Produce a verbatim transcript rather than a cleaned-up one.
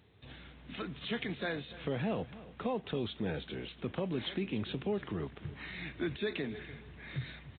The chicken says... For help, call Toastmasters, the public speaking support group. The chicken...